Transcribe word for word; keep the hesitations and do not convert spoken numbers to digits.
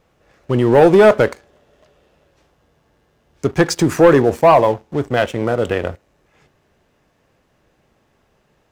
When you roll the epic, the P I X two forty will follow with matching metadata.